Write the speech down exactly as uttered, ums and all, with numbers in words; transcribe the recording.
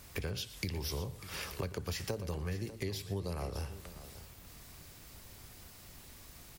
i l'ozó, la capacitat del medi és moderada.